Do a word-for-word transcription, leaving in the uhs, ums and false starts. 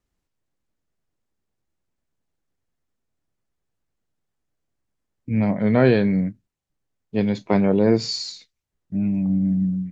No, no, y en, y en español es... mm,